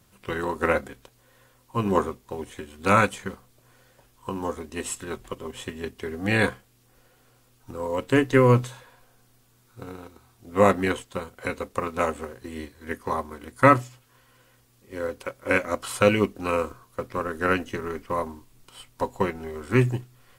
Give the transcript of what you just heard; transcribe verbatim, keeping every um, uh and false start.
кто его грабит. Он может получить сдачу, он может десять лет потом сидеть в тюрьме. Но вот эти вот э, два места, это продажа и реклама лекарств, и это абсолютно, которое гарантирует вам спокойную жизнь,